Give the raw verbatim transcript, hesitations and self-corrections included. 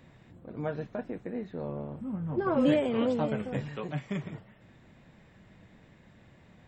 Bueno, ¿más despacio queréis o...? No, no, no bien, muy está bien. Perfecto.